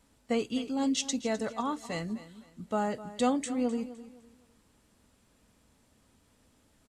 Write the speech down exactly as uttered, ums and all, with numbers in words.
They eat lunch together often, but don't really